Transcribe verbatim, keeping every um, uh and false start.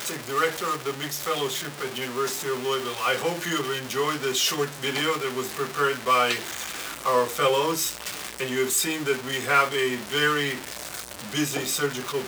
Director of the Mixed Fellowship at University of Louisville. I hope you have enjoyed this short video that was prepared by our fellows, and you have seen that we have a very busy surgical